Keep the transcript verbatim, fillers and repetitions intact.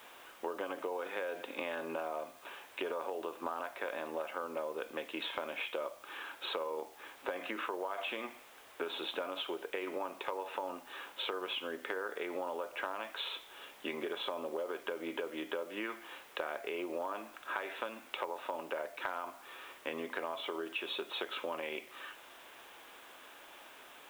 we're going to go ahead and uh, get a hold of Monica and let her know that Mickey's finished up. So thank you for watching. This is Dennis with A one Telephone Service and Repair, A one Electronics. You can get us on the web at w w w dot a one dash telephone dot com, and you can also reach us at six one eight,